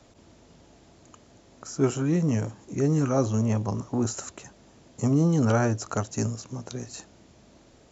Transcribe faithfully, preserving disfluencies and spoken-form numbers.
к сожалению я ни разу не был на выставке и мне не нравится картины смотреть